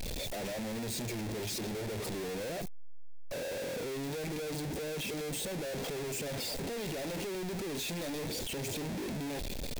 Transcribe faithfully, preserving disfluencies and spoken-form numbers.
Adam onun için çocuk karıştırmayı da kılıyor oraya. Ee, o yüzden birazcık daha şey olsa daha profesyonel. Tabii ki amatör oldukları için yani sonuçta